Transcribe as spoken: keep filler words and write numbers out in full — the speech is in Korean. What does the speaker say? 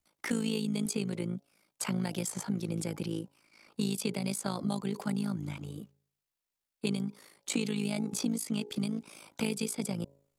그 위에 있는 제물은 장막에서 섬기는 자들이 이 제단에서 먹을 권이 없나니 이는 죄를 위한 짐승의 피는 대제사장의